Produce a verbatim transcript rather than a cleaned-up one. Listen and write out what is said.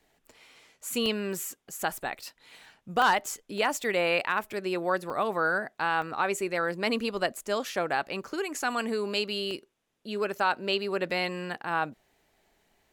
seems suspect. But yesterday, after the awards were over, um, obviously there was many people that still showed up, including someone who maybe you would have thought maybe would have been uh,